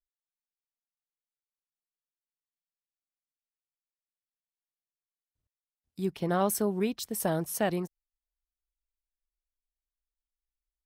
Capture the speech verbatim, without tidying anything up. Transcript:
You can also reach the sound settings